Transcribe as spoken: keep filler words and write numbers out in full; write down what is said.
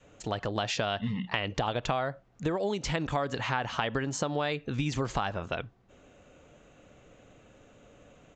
like Alesha mm-hmm. and Dagatar. There were only ten cards that had hybrid in some way. These were five of them.